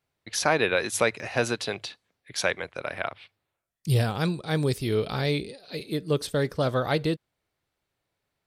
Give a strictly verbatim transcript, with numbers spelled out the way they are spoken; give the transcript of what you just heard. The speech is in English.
excited. It's like a hesitant excitement that I have. Yeah, I'm I'm with you. I, I it looks very clever. I did